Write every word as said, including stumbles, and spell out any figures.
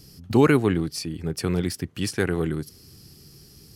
до революції, націоналісти після революції.